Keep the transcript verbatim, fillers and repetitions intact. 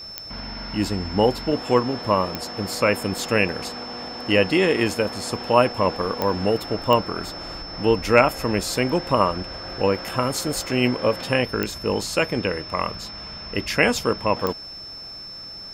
using multiple portable ponds and siphon strainers. The idea is that the supply pumper, or multiple pumpers, will draft from a single pond while a constant stream of tankers fills secondary ponds. A transfer pumper